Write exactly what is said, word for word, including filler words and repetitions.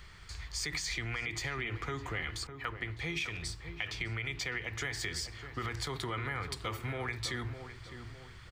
Six humanitarian programs helping patients at humanitarian addresses with a total amount of more than two